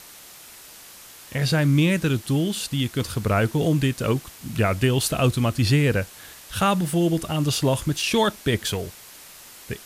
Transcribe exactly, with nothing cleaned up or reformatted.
Er zijn meerdere tools die je kunt gebruiken om dit ook ja, deels te automatiseren. Ga bijvoorbeeld aan de slag met ShortPixel. De